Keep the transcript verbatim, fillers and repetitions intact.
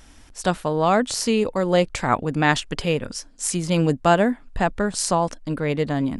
Stuff a large sea or lake trout with mashed potatoes, seasoning with butter, pepper, salt, and grated onion.